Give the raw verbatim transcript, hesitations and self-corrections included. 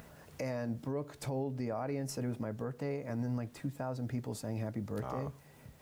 And Brooke told the audience that it was my birthday, and then like two thousand people sang happy birthday. Oh.